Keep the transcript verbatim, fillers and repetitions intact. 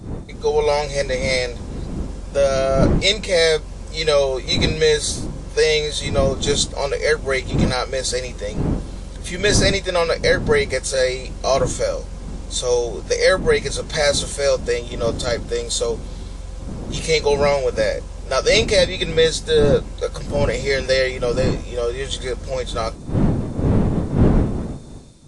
go along hand in hand. The in-cab, you know, you can miss things, you know, just on the air brake. You cannot miss anything. If you miss anything on the air brake, it's a auto fail. So the air brake is a pass or fail thing, you know, type thing. So you can't go wrong with that. Now the in-cab, you can miss the, the component here and there, you know, they, you know, usually get points knocked.